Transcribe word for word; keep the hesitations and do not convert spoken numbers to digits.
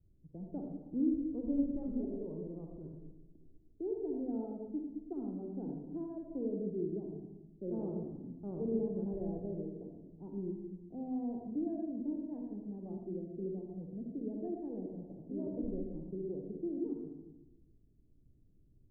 Mm. Och hur kände du då när du vaknade? Då kände jag, fy fan vad skönt. Här får du bidrag. Ja. Ja. Och lämnar över liksom. Ja. Mm. Eh, det har inte räknat med att jag skulle vakna med feber på läkarna. Jag trodde att han skulle gå till skolan.